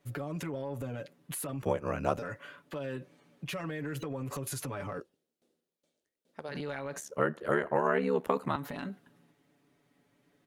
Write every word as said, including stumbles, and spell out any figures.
I've gone through all of them at some point or another, but Charmander's the one closest to my heart. How about you, Alex? Or or, or are you a Pokemon fan?